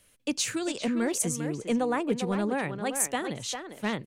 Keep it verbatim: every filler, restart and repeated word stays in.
It truly, it truly immerses, immerses you in the language you want to learn, like Spanish, like Spanish, French,